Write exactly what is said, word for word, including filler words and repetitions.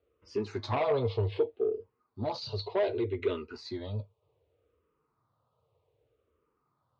Since retiring from football, Moss has quietly begun pursuing